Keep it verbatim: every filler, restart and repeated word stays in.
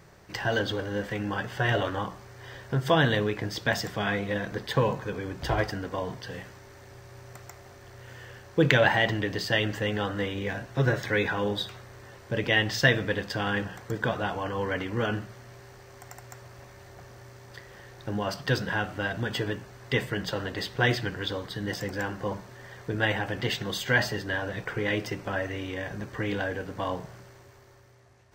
tell us whether the thing might fail or not. And finally we can specify uh, the torque that we would tighten the bolt to. We'd go ahead and do the same thing on the uh, other three holes, but again, to save a bit of time, we've got that one already run, and whilst it doesn't have uh, much of a difference on the displacement results in this example, we may have additional stresses now that are created by the, uh, the preload of the bolt.